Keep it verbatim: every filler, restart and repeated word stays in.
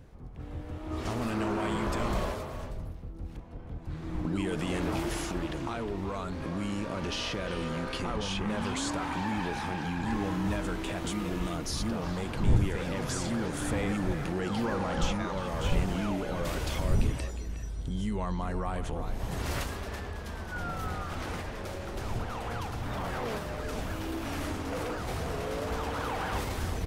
I want to know why you don't. We are the end of your freedom. I will run. We are the shadow you can't I will share. Never stop. We will hunt you. You will never catch me. We will not stop. You will make me we famous. You will fail. We will break. You are my challenge. And you are our target. You are my rival.